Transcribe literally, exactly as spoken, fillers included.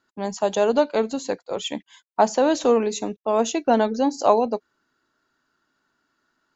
მოქმედებენ საჯარო და კერძო სექტორში, ასევე სურვილის შემთხვევაში განაგრძონ სწავლა დოქტორატურაზე.